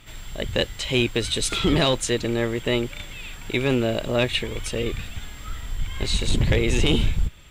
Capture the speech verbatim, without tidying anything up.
like that tape is just melted and everything. Even the electrical tape. It's just crazy.